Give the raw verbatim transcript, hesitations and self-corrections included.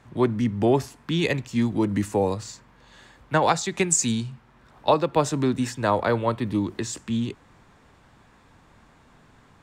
would be both P and Q would be false. Now, as you can see, all the possibilities now I want to do is P